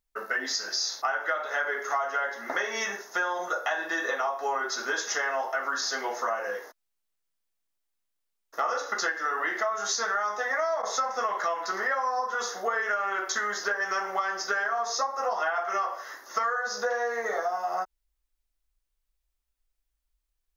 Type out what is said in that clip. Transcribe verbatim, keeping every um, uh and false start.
basis. I've got to have a project made, filmed, edited, and uploaded to this channel every single Friday. Now this particular week, I was just sitting around thinking, oh, something will come to me. Oh, I'll just wait on a Tuesday and then Wednesday. Oh, something will happen. Oh, Thursday, uh...